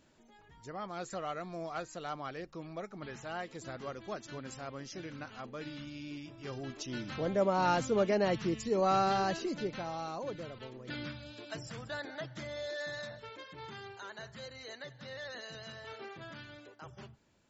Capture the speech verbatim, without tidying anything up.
Jama'a masu sauraron mu assalamu alaikum, barkamu da sake saduwa da ku a cikin wani sabon shirin na a bari ya huce. Wanda masu magana ke cewa shi ke kawo da rabon wani. A Sudan nake, a Najeriya nake,